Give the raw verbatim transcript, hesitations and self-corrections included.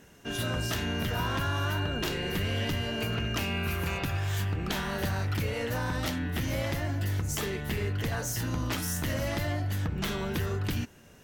Nada queda en pie, sé que te asusté.